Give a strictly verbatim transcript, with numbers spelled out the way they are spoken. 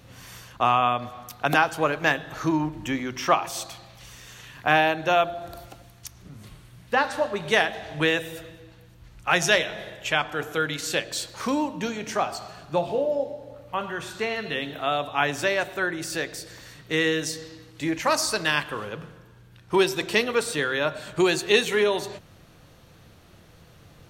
Um, and that's what it meant. Who do you trust? And uh, that's what we get with Isaiah chapter thirty-six. Who do you trust? The whole understanding of Isaiah thirty-six is, do you trust Sennacherib, who is the king of Assyria, who is Israel's